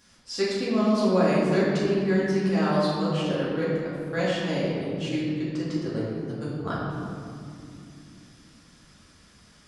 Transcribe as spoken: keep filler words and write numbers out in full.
Sixty miles away, thirteen Guernsey cows munched at a rick of fresh hay and chewed contentedly in the moonlight.